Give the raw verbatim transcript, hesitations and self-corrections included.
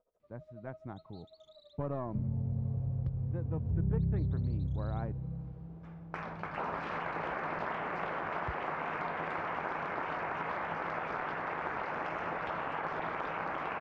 That's that's not cool. But um, the the the big thing for me where I.